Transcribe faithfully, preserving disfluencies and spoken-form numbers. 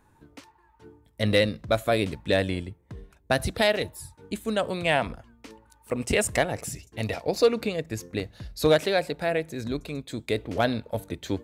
and then bafake le player leli. But Pirates ifuna unyama from T S Galaxy, and they're also looking at this player. So kahle kahle Pirates is looking to get one of the two